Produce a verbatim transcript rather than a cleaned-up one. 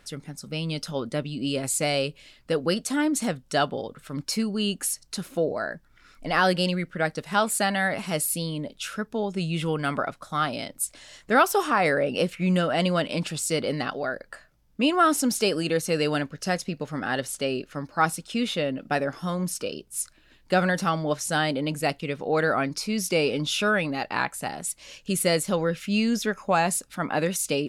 in Pennsylvania told W E S A that wait times have doubled from two weeks to four. An Allegheny Reproductive Health Center has seen triple the usual number of clients. They're also hiring if you know anyone interested in that work. Meanwhile, some state leaders say they want to protect people from out of state from prosecution by their home states. Governor Tom Wolf signed an executive order on Tuesday ensuring that access. He says he'll refuse requests from other states